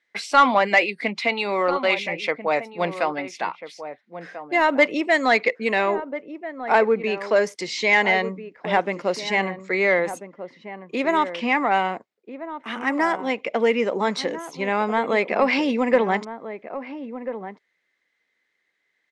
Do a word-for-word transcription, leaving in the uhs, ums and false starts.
someone that you continue a relationship with when filming stops. Yeah, but even like, you know, yeah, but even like, I would be know, close to Shannon. I have been close to Shannon, Shannon for years. Been close to Shannon for even years. off camera. Even off camera. I'm not like a lady that lunches, you know, I'm not like, oh, hey, you want to go to lunch? I'm not like, oh, hey, you want to go to lunch?